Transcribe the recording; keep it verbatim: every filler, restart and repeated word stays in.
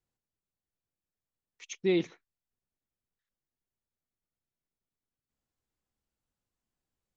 Küçük değil.